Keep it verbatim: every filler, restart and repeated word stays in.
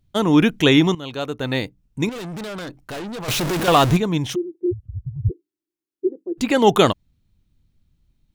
ഞാൻ ഒരു ക്ലെയിമും നൽകാതെ തന്നെ നിങ്ങൾ എന്തിനാണ് കഴിഞ്ഞ വർഷത്തേക്കാൾ അധികം ഇൻഷുറൻസ് ക്ലെയിം എന്നെ പറ്റിക്കാൻ നോക്കുകയാണോ?